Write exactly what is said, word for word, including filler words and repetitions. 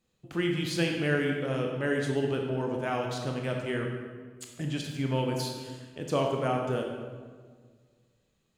preview Saint Mary uh, Mary's a little bit more with Alex coming up here in just a few moments and talk about the